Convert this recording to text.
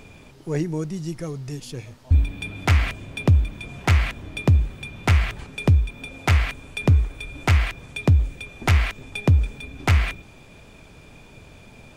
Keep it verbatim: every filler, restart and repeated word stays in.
वही मोदी जी का उद्देश्य है।